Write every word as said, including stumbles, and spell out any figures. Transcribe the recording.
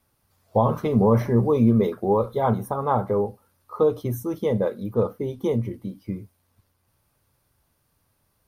黄锤磨是位于美国亚利桑那州科奇斯县的一个非建制地区。